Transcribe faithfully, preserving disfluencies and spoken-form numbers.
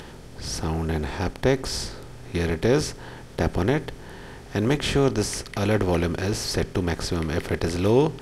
sound and haptics. Here it is. Tap on it and make sure this alert volume is set to maximum. If it is low,